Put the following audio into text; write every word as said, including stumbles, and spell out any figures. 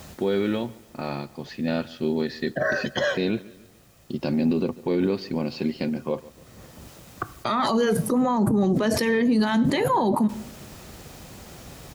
pueblo a cocinar su ese, ese pastel y también de otros pueblos y bueno, se elige el mejor. Ah, o sea, ¿es como, como un pastel gigante o como...?